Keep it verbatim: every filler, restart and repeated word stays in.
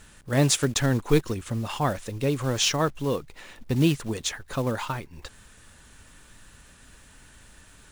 Ransford turned quickly from the hearth and gave her a sharp look, beneath which her color heightened.